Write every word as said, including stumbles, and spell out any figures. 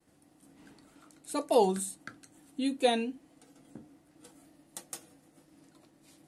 Suppose you can